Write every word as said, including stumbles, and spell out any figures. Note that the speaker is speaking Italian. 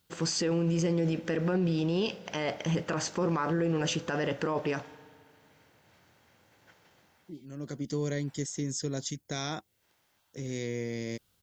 fosse un disegno di, per bambini e, e trasformarlo in una città vera e propria. Non ho capito ora in che senso la città, eh,